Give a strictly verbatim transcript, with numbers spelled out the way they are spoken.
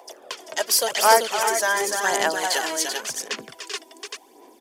Episode art is designed by Ella Johnson.